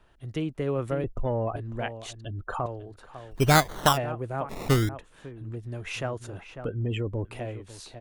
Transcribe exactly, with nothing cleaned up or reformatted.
Indeed, they were very poor and wretched and cold, without fire, without food, and with no shelter but miserable caves.